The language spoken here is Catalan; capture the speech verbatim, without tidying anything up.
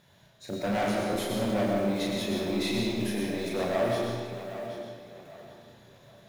Centenars de persones van morir sense judici i procediments legals.